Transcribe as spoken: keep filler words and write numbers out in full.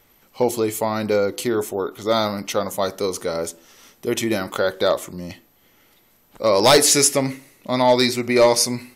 hopefully find a cure for it, because I'm trying to fight those guys. They're too damn cracked out for me. Uh, light system on all these would be awesome.